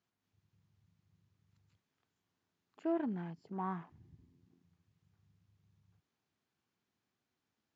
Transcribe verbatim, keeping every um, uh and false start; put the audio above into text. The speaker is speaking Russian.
черная тьма